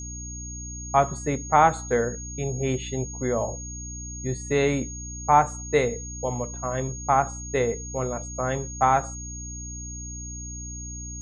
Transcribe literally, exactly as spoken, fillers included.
how to say pastor in Haitian Creole. You say paste one more time, paste one last time, paste.